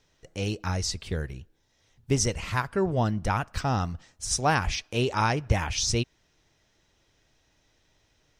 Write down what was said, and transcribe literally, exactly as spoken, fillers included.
A I security. Visit hackerone.com slash AI dash safety.